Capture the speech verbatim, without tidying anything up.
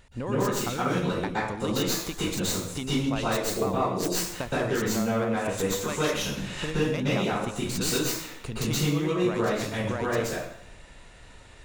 nor is it only at the least thickness of thin plates or bubbles that there is no manifest reflection, but many other thicknesses continually greater and greater.